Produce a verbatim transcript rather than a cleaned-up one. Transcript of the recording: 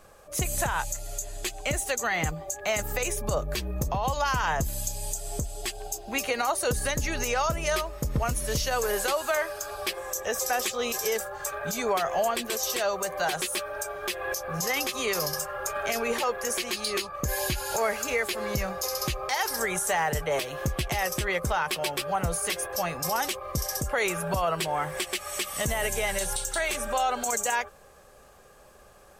TikTok, Instagram, and Facebook, all live. We can also send you the audio once the show is over, especially if you are on the show with us. Thank you, and we hope to see you or hear from you every Saturday at three o'clock on one oh six point one Praise Baltimore. And that again is praise baltimore dot com.